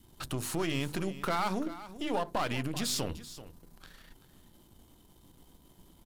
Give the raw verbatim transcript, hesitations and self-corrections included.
foi entre o carro e o aparelho de som.